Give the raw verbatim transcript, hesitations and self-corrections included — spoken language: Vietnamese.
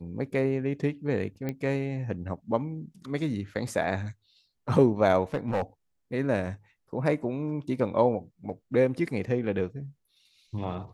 mấy cái lý thuyết với lại cái mấy cái hình học bấm, mấy cái gì phản xạ ừ vào phát một, nghĩ là cũng thấy cũng chỉ cần ôn một một đêm trước ngày thi là được ấy. Ờ.